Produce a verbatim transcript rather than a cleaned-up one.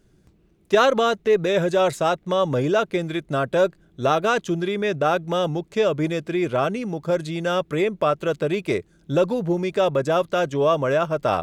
ત્યારબાદ તે બે હજાર સાતમાં મહિલા કેન્દ્રિત નાટક 'લાગા ચુનરી મેં દાગ'માં મુખ્ય અભિનેત્રી રાની મુખર્જીના પ્રેમ પાત્ર તરીકે લઘુ ભૂમિકા બજાવતા જોવા મળ્યા હતા.